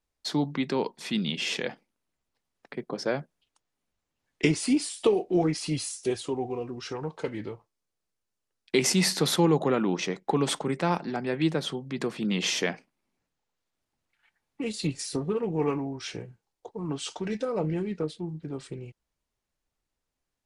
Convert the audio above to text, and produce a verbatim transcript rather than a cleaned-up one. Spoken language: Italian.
subito finisce. Che cos'è? Esisto o esiste solo con la luce? Non ho capito. Esisto solo con la luce, con l'oscurità la mia vita subito finisce. Esisto solo con la luce. Con l'oscurità la mia vita subito finita.